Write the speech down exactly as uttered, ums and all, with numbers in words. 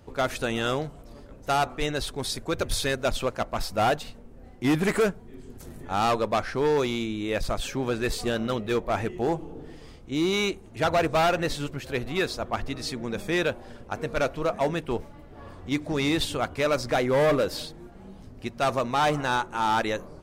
O Castanhão está apenas com cinquenta por cento da sua capacidade hídrica. A água baixou e essas chuvas desse ano não deu para repor. E Jaguaribara, nesses últimos três dias, a partir de segunda-feira, a temperatura aumentou. E com isso, aquelas gaiolas que estavam mais na área